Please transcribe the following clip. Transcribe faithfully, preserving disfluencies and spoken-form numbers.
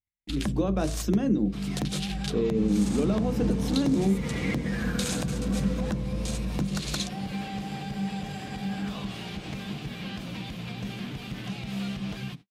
לפגוע בעצמנו, לא להרוס את עצמנו.